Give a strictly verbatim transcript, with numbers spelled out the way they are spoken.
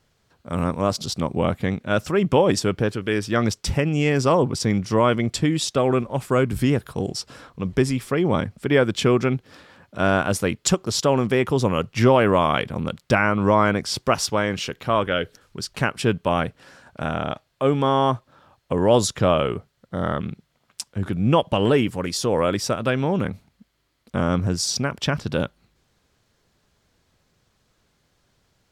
All right, well, that's just not working. Uh, three boys who appear to be as young as ten years old were seen driving two stolen off-road vehicles on a busy freeway. Video of the children uh, as they took the stolen vehicles on a joyride on the Dan Ryan Expressway in Chicago was captured by uh, Omar Orozco, um, who could not believe what he saw early Saturday morning. Um, has Snapchatted it.